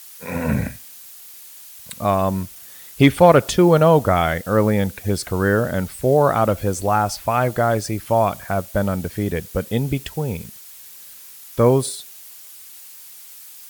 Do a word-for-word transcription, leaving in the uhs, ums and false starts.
um, he fought a two and oh guy early in his career, and four out of his last five guys he fought have been undefeated. But in between, those